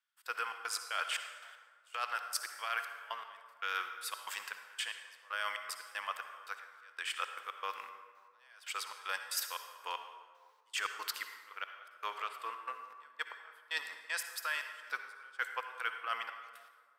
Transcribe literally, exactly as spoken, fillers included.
Wtedy mogę zgrać. Żadne zgrywarki online, które są w internecie, nie pozwalają mi na zgranie materiału tak jak kiedyś, dlatego to nie jest przez moje lenistwo, bo idzie o kłódki w programach, tylko po prostu no, nie, nie, nie, nie jestem w stanie tego zgrać jak podług regulaminowych.